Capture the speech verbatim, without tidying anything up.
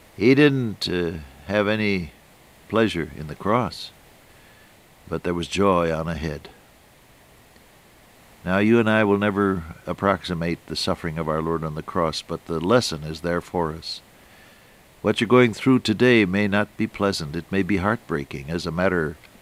He didn't uh, have any pleasure in the cross, but there was joy on ahead. Now, you and I will never approximate the suffering of our Lord on the cross, but the lesson is there for us. What you're going through today may not be pleasant. It may be heartbreaking. As a matter